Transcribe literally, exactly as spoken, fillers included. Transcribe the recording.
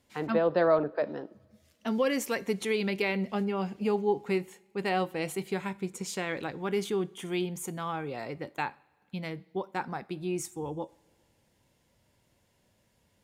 and build their own equipment. And what is like the dream again on your, your walk with, with Elvis, if you're happy to share it, like what is your dream scenario that that, you know, what that might be used for, what